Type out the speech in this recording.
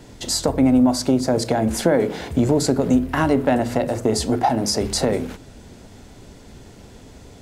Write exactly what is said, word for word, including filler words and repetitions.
just stopping any mosquitoes going through. You've also got the added benefit of this repellency too.